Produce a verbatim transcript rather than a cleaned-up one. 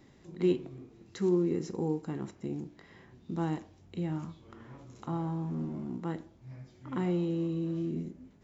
late two years old kind of thing but ya um but I